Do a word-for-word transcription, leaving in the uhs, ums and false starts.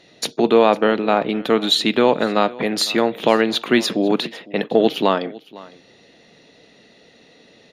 pudo haberla introducido en la pensión Florence Griswold en Old Lyme.